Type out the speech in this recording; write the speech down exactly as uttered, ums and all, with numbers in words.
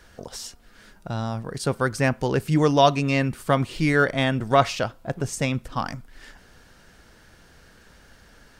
Uh, so for example, if you were logging in from here and Russia at the same time,